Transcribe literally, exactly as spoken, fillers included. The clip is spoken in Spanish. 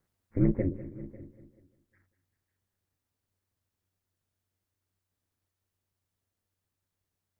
¿Sí me entiendes?